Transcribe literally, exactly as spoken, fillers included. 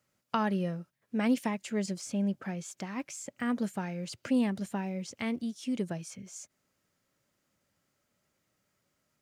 Audio. Manufacturers of sanely priced stacks, amplifiers, preamplifiers, and E Q devices.